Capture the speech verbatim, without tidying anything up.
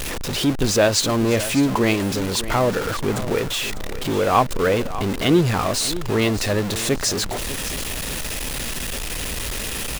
that he possessed only a few grains in his powder with which he would operate in any house where he intended to fix his